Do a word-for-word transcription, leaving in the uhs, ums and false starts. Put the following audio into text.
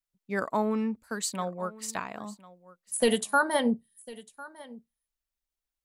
your own personal your work own style. Personal work. So determine, so determine